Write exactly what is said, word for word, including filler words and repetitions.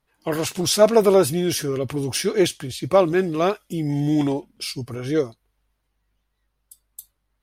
El responsable de la disminució de la producció és principalment la immunosupressió.